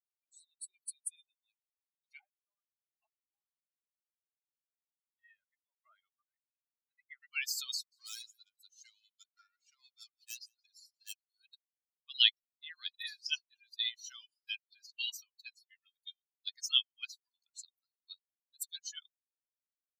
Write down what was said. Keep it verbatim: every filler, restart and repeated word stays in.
Everybody's so surprised that it's a show, but a show about Tesla is that good. But like, you're right, it is. It is a show that is also tends to be really good. Like, it's not Westworld or something, but it's a good show.